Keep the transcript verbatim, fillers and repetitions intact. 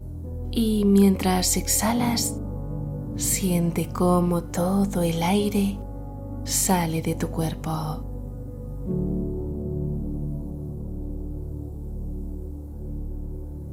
Y mientras exhalas, siente cómo todo el aire sale de tu cuerpo.